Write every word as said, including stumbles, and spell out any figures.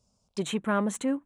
Did she promise to?